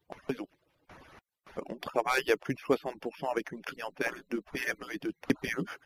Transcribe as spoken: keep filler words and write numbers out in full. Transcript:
en réseau. On travaille à plus de soixante pour cent avec une clientèle de P M E et de T P E.